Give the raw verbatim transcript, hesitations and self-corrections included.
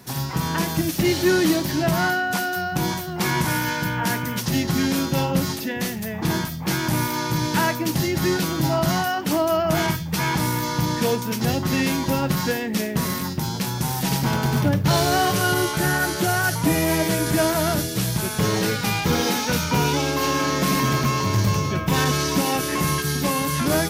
I can see through your clothes, I can see through those chairs, I can see through them all, cause they're nothing but fair. But all those times are dead and gone, the days are turned aside. The fast talk won't hurt